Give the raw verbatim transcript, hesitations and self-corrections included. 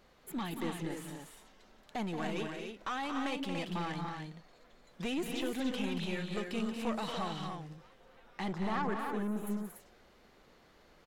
It's my business. Anyway, I'm making it mine. These children came here looking for a home, and now it seems